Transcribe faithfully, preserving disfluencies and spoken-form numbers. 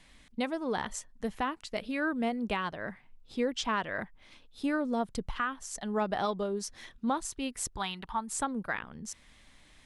Nevertheless, the fact that here men gather, here chatter, here love to pass and rub elbows, must be explained upon some grounds.